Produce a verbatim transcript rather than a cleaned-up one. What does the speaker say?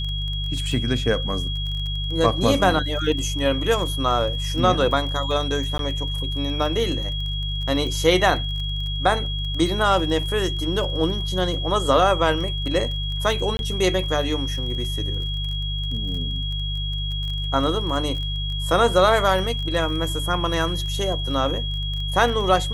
hiçbir şekilde şey yapmazdım. Ya Bakmazdım. Niye ben hani öyle düşünüyorum biliyor musun abi? Şundan niye? Dolayı ben kavgadan dövüşten böyle çok çekindiğimden değil de hani şeyden ben birine abi nefret ettiğimde onun için hani ona zarar vermek bile sanki onun için bir emek veriyormuşum gibi hissediyorum. Hmm. Anladın mı? Hani sana zarar vermek bile mesela sen bana yanlış bir şey yaptın abi. Seninle uğraşmak